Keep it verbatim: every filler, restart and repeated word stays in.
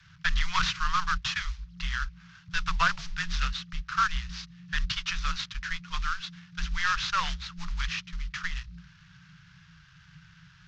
And you must remember too, dear, that the Bible bids us be courteous and teaches us to treat others as we ourselves would wish to be treated.